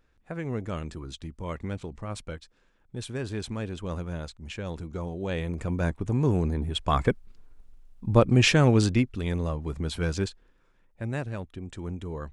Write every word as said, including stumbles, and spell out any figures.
Having regard to his departmental prospects, Miss Vezius might as well have asked Michel to go away and come back with a moon in his pocket. But Michel was deeply in love with Miss Vezius, and that helped him to endure.